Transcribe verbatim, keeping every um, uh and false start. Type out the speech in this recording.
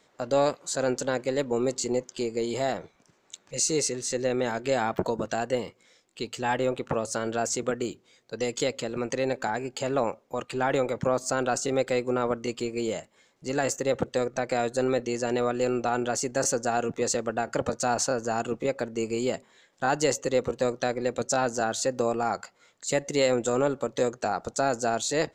अधोसंरचना के लिए भूमि चिन्हित की गई है। इसी सिलसिले में आगे आपको बता दें कि खिलाड़ियों की प्रोत्साहन राशि बढ़ी। तो देखिए, खेल मंत्री ने कहा कि खेलों और खिलाड़ियों के प्रोत्साहन राशि में कई गुना वृद्धि की गई है। जिला स्तरीय प्रतियोगिता के आयोजन में दी जाने वाली अनुदान राशि दस हज़ार रुपये से बढ़ाकर पचास हज़ार रुपये कर दी गई है। राज्य स्तरीय प्रतियोगिता के लिए पचास हज़ार से दो लाख, क्षेत्रीय एवं जोनल प्रतियोगिता पचास हज़ार से